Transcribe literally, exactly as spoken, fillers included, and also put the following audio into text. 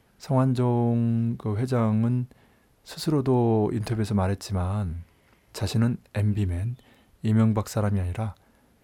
성완종 그 회장은 스스로도 인터뷰에서 말했지만 자신은 엠비맨, 이명박 사람이 아니라